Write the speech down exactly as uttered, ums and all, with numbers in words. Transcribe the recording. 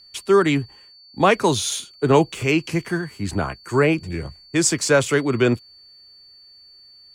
thirty. Michael's an okay kicker. He's not great. Yeah. His success rate would have been